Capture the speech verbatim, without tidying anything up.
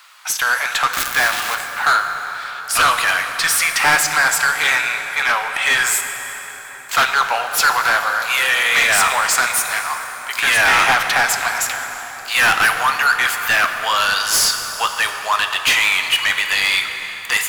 and took them with her. So okay. to see Taskmaster in, you know, his Thunderbolts or whatever yeah, yeah, makes yeah. more sense now because yeah. they have Taskmaster. Yeah, I wonder if that was what they wanted to change. Maybe they they